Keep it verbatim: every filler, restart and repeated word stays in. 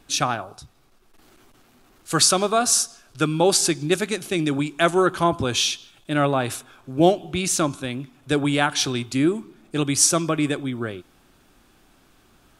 child. For some of us, the most significant thing that we ever accomplish in our life won't be something that we actually do. It'll be somebody that we raise.